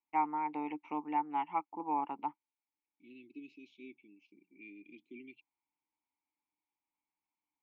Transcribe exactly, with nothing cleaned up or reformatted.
Yanlarda öyle problemler. Haklı bu arada. Aynen, bir de mesela şey yapıyorum işte. E, ekonomik